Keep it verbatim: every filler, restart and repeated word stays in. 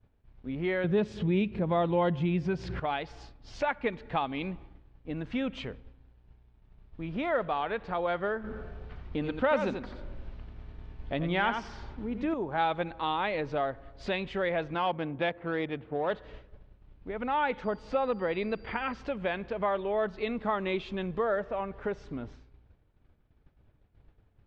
We hear this week of our Lord Jesus Christ's second coming in the future. We hear about it, however, in, in the, the present. present. And, and yes, we do have an eye, as our sanctuary has now been decorated for it. We have an eye towards celebrating the past event of our Lord's incarnation and birth on Christmas.